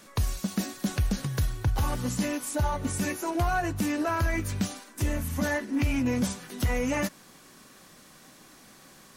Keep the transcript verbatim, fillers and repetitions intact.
Opposites, opposites, oh what a delight. Different meanings, day and